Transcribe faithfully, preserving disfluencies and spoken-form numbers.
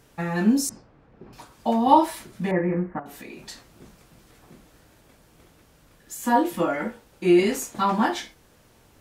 grams of barium sulfate. Sulfur is how much?